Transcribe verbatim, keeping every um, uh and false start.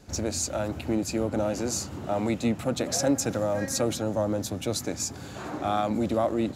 Activists and community organisers. Um, we do projects centred around social and environmental justice. Um, we do outreach